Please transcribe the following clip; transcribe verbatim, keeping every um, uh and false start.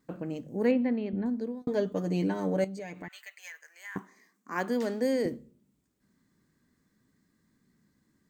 நீர். உறைந்த நீர்னா துருவங்கள் பகுதியெல்லாம் உறைஞ்சி பனிக்கட்டியாக இருக்குது இல்லையா, அது வந்து